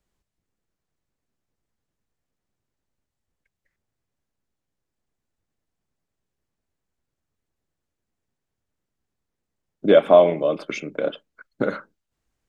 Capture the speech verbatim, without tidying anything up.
Die Erfahrungen waren inzwischen wert.